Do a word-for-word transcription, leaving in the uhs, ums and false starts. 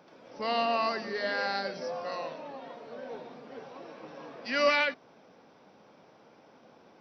Four years ago. You are